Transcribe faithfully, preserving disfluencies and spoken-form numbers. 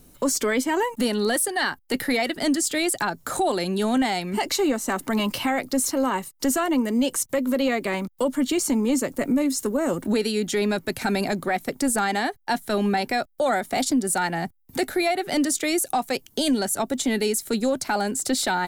or storytelling? Then listen up. The creative industries are calling your name. Picture yourself bringing characters to life, designing the next big video game, or producing music that moves the world. Whether you dream of becoming a graphic designer, a filmmaker, or a fashion designer, the creative industries offer endless opportunities for your talents to shine.